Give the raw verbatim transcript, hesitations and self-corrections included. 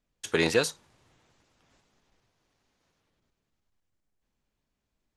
experiencias?